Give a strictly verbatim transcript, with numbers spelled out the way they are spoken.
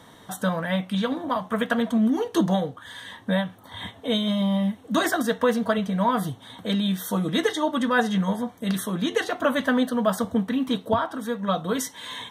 Né, que é um aproveitamento muito bom, né? É, dois anos depois, em quarenta e nove, ele foi o líder de roubo de base de novo, ele foi o líder de aproveitamento no bastão com trinta e quatro vírgula dois